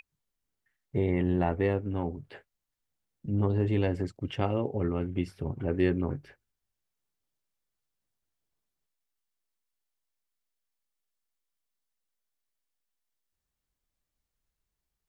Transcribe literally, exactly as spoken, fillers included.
Eh, la Death Note. No sé si la has escuchado o lo has visto, la Death Note.